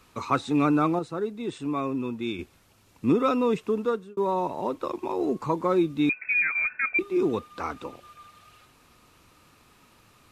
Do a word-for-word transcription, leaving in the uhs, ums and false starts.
橋が流されてしまうので、村の人たちは頭を抱えておったと。